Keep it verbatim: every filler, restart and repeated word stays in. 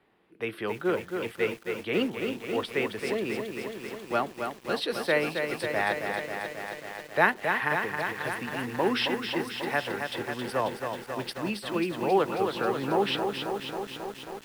they feel good. If they gain weight or stay the same, well, well, let's just say it's a bad day. That happens because the emotion is tethered to the result, which leads to a roller coaster of emotion.